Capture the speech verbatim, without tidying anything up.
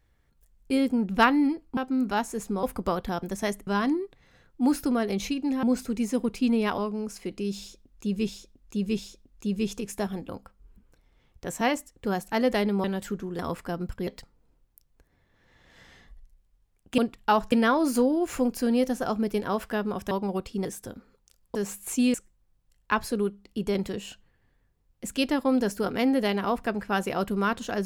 irgendwann haben, was es mal aufgebaut haben. Das heißt, wann musst du mal entschieden haben, musst du diese Routine ja morgens für dich die, die, die wichtigste Handlung. Das heißt, du hast alle deine To-Do-Aufgaben priorisiert. Und auch genau so funktioniert das auch mit den Aufgaben auf der Morgenroutineliste. Das Ziel ist absolut identisch. Es geht darum, dass du am Ende deine Aufgaben quasi automatisch als